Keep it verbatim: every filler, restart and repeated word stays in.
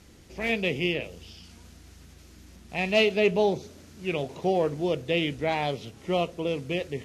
A friend of his, and they, they both, you know, cord wood. Dave drives the truck a little bit.